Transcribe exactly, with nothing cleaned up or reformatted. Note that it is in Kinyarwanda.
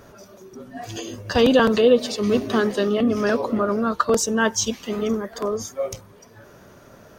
Kayiranga yerekeje muri Tanzania nyuma yo kumara umwaka wose nta kipe n'imwe atoza.